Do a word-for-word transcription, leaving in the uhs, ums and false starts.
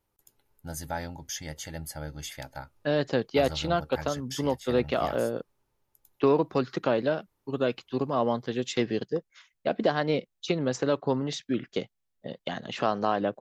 Nazywają go przyjacielem całego świata. Evet evet. Ya Çin hakikaten bu noktadaki e, doğru politikayla buradaki durumu avantaja çevirdi. Ya bir de hani Çin mesela komünist bir ülke. E, yani şu anda hala